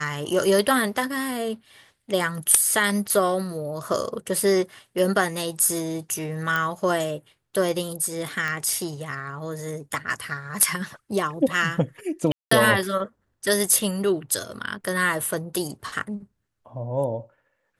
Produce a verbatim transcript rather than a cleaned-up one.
有有一段大概两三周磨合，就是原本那只橘猫会对另一只哈气呀、啊，或者是打它、这样咬它，对他来说就是侵入者嘛，跟他来分地盘。哦，